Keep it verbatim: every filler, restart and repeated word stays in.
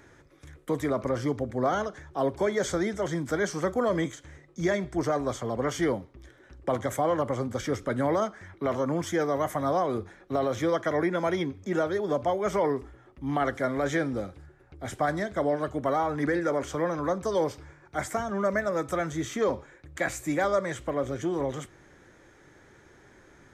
Tot i la pressió popular, el C O I ha cedit als interessos econòmics i ha imposat la celebració. Pel que fa a la representació espanyola, la renúncia de Rafa Nadal, la lesió de Carolina Marín i l'adeu de Pau Gasol marquen l'agenda. Espanya, que vol recuperar el nivell de Barcelona noranta-dos, està en una mena de transició, castigada més per les ajudes als